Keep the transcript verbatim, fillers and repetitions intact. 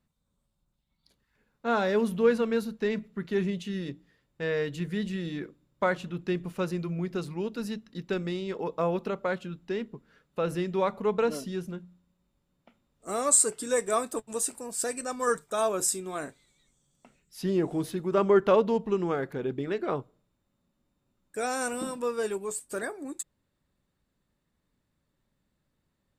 Ah, é os dois ao mesmo tempo, porque a gente é, divide parte do tempo fazendo muitas lutas e, e também o- a outra parte do tempo fazendo Ah. acrobacias, né? Nossa, que legal. Então você consegue dar mortal assim no ar. Sim, eu consigo dar mortal duplo no ar, cara. É bem legal. Caramba, velho, eu gostaria muito.